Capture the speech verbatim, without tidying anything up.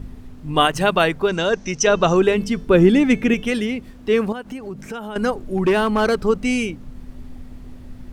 माझ्या बायकोनं तिच्या बाहुल्यांची पहिली विक्री केली तेव्हा ती उत्साहानं उड्या मारत होती.